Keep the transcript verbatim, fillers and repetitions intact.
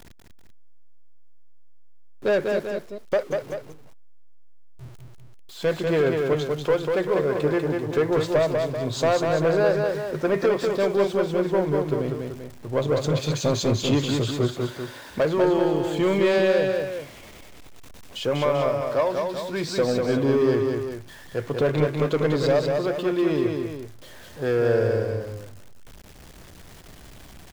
É, é, sempre que pode, pode até querer, querer gostar, mas não sabe, né? Mas é, eu também tenho, eu tenho algumas coisas mais igual o meu também. Eu gosto bastante de ficção científica, essas coisas. Mas o filme é... chama Caos e Destruição. Ele é protagonizado por aquele... É,